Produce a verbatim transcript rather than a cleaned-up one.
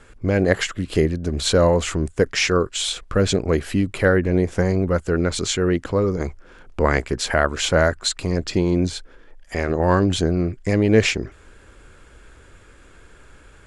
Men extricated themselves from thick shirts. Presently few carried anything but their necessary clothing, blankets, haversacks, canteens, and arms and ammunition.